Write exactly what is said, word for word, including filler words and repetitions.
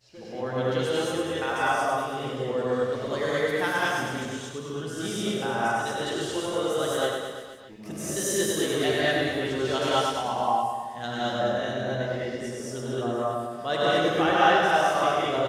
Or just pass off the game, or the player gets passed and you just would receive the pass. And it's just one of those like, like consistently everything was just off. And then it's really rough. Like, like if I was talking about